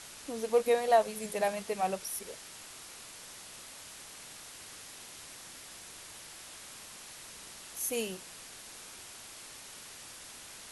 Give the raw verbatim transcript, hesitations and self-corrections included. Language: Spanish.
No sé por qué me la vi, sinceramente, mala opción. Sí.